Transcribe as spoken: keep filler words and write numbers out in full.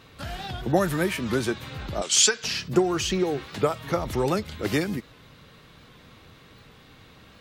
For more information, visit uh, cinch door seal dot com. For a link, again, you